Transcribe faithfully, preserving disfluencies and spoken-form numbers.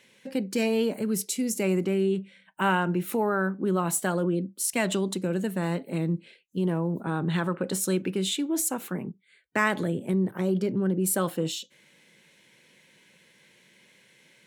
A day, it was Tuesday, the day um, before we lost Stella, we had scheduled to go to the vet and, you know, um, have her put to sleep because she was suffering badly. And I didn't want to be selfish.